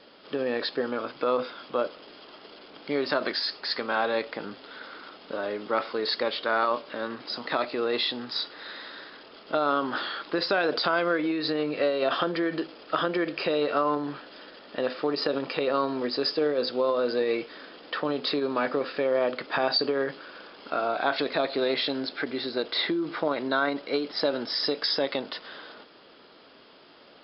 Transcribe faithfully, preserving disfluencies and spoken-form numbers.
doing an experiment with both, but here just have the schematic and that I roughly sketched out and some calculations. Um, this side of the timer using a one hundred K ohm and a forty-seven K ohm resistor, as well as a twenty-two microfarad capacitor. Uh, after the calculations, produces a two point nine eight seven six second